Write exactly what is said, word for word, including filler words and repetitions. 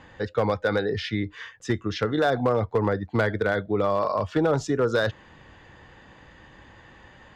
egy kamatemelési ciklus a világban, akkor majd itt megdrágul a, a finanszírozás.